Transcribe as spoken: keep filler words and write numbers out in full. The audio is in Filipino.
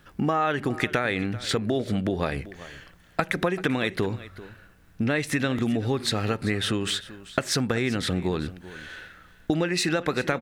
maaari kong kitain sa buong kong buhay. At kapalit ng mga ito, nais nilang lumuhod sa harap ni Jesus at sambahin ang sanggol. Umalis sila pagkatapos